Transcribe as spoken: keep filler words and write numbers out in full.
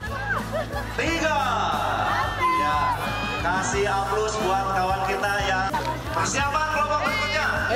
Tiga. Ya, kasih aplaus buat kawan kita yang persiapan kelompok berikutnya.